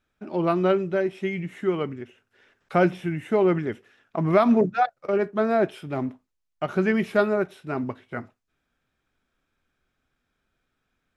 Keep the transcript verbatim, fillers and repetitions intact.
olanların da şeyi düşüyor olabilir. Kalitesi düşüyor olabilir. Ama ben burada öğretmenler açısından, akademisyenler açısından bakacağım.